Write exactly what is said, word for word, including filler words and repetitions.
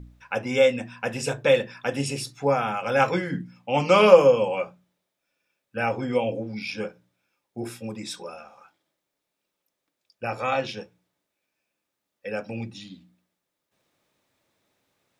à des haines, à des appels, à des espoirs, la rue en or, la rue en rouge, au fond des soirs. La rage, elle a bondi.